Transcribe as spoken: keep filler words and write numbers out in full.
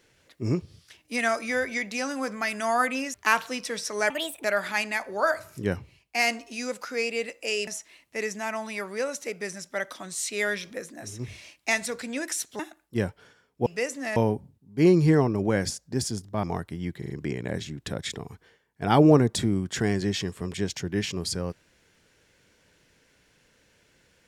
Mm-hmm. You know, you're you're dealing with minorities, athletes or celebrities that are high net worth. Yeah. And you have created a business that is not only a real estate business, but a concierge business. Mm-hmm. And so can you explain? Yeah. Well, business. Well, being here on the West, this is the market you can be in, as you touched on. And I wanted to transition from just traditional sales